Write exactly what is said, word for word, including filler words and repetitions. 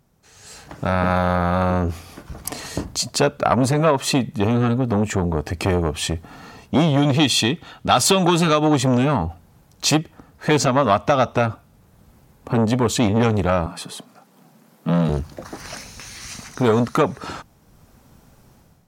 아, 진짜 아무 생각 없이 여행하는 거 너무 좋은 것 같아요. 계획 없이. 이윤희 씨, 낯선 곳에 가보고 싶네요. 집, 회사만 왔다 갔다 한 지 벌써 일 년이라 하셨습니다. 음. 그러니까